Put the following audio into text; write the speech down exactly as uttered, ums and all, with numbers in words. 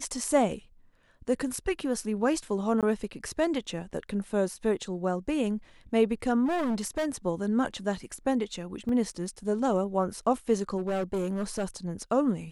is to say, the conspicuously wasteful honorific expenditure that confers spiritual well-being may become more indispensable than much of that expenditure which ministers to the lower wants of physical well-being or sustenance only.